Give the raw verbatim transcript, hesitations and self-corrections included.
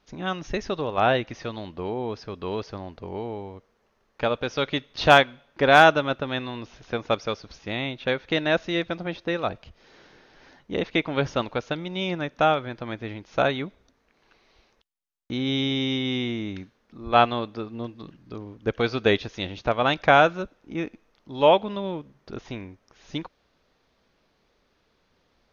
Assim, ah, não sei se eu dou like, se eu não dou, se eu dou, se eu não dou. Aquela pessoa que te agrada, mas também não, você não sabe se é o suficiente. Aí eu fiquei nessa e eventualmente dei like. E aí fiquei conversando com essa menina e tal, eventualmente a gente saiu. E lá no, do, no do, depois do date, assim, a gente tava lá em casa e logo no, assim, cinco